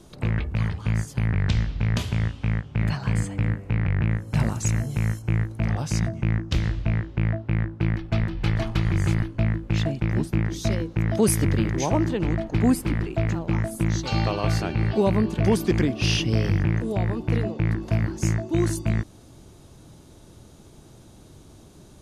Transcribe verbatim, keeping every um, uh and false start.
Pusti priču. U ovom trenutku. Pusti priču. Talasanje. U ovom trenutku. Pusti priču. Šet. U ovom trenutku. Talasanje. Pusti.